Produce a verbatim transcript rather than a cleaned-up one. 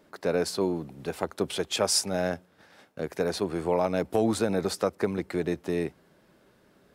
které jsou de facto předčasné, které jsou vyvolané pouze nedostatkem likvidity.